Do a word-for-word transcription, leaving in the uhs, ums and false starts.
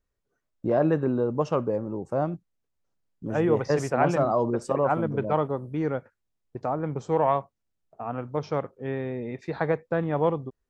يقلد اللي البشر بيعملوه، فاهم؟ مش ايوه بس بيحس مثلا بيتعلم او بس بيتصرف بيتعلم انتباه. بدرجة كبيرة، بيتعلم بسرعة عن البشر. إيه، في حاجات تانية برضو